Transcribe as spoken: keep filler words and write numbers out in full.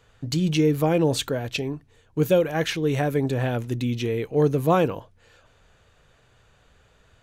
D J vinyl scratching without actually having to have the D J or the vinyl.